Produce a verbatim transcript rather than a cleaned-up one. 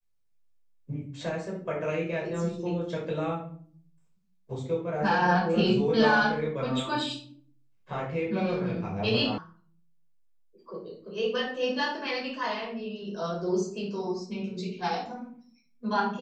शायद से पटराई कहते हैं जी उसको, जी। वो चकला, उसके ऊपर ऐसे मतलब हाँ, पूरा जोर थेपला, लगा करके कुछ बनाना। कुछ। हाँ ठेपला तो मैंने हम्म, खाया है, मेरी, पता। बिल्कुल बिल्कुल, एक बार थेपला तो मैंने भी खाया है, मेरी अ, दोस्त थी तो उसने भी मुझे खिलाया था। बाकी